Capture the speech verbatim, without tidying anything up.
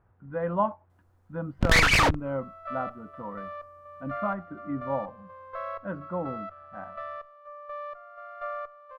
They locked themselves in their laboratory and tried to evolve, as gold has.